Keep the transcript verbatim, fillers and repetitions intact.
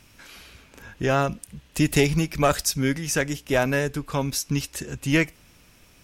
Ja, die Technik macht es möglich, sage ich gerne. Du kommst nicht direkt